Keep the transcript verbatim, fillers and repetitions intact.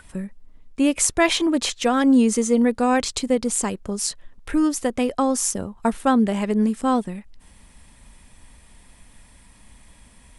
The expression which John uses in regard to the disciples proves that they also are from the Heavenly Father.